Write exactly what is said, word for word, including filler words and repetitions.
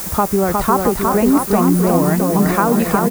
popular topic brainstorm on how you can